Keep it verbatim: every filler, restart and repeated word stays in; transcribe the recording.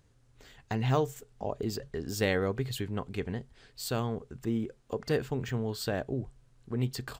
And health is zero because we've not given it. So the update function will say, oh, we need to